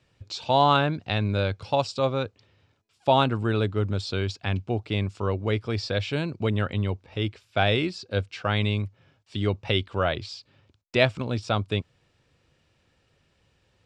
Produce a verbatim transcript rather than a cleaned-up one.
time and the cost of it, find a really good masseuse and book in for a weekly session when you're in your peak phase of training for your peak race. Definitely something